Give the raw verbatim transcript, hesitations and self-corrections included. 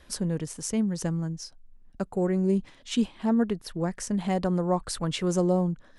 also noticed the same resemblance. Accordingly, she hammered its waxen head on the rocks when she was alone,